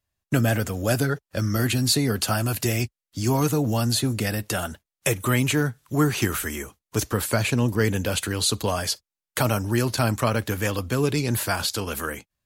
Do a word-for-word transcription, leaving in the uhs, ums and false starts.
No matter the weather, emergency, or time of day, you're the ones who get it done. At Grainger, we're here for you with professional-grade industrial supplies. Count on real-time product availability and fast delivery.